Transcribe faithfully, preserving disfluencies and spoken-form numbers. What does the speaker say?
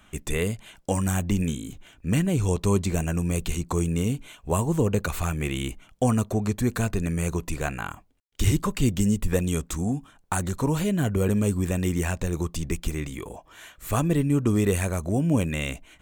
ite ona ndini mena ihoto njigananu me kĩhiko-inĩ wa gũthondeka famĩlĩ ona kũngĩtuĩka atĩ nĩ megũtigana. Kĩhiko kĩngĩnyitithanio tu angĩkorwo hena andũ arĩa maiguithanĩirie hatarĩ gũtindĩkĩrĩrio. Famĩlĩ nĩ ũndũ wĩrehaga guo mwene